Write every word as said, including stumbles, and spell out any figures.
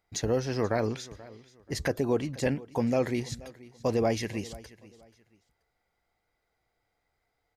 canceroses orals es categoritzen com d'alt risc o de baix risc.